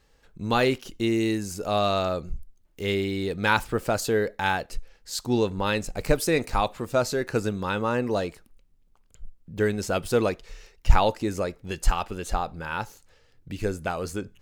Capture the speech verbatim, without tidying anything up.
Mike is uh, a math professor at School of Mines. I kept saying calc professor because in my mind, like during this episode, like calc is like the top of the top math because that was the